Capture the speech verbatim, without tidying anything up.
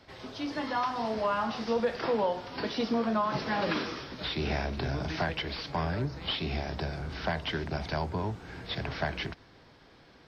She's been down a little while. She's a little bit cool, but she's moving all extremities. She had a fractured spine. She had a fractured left elbow. She had a fractured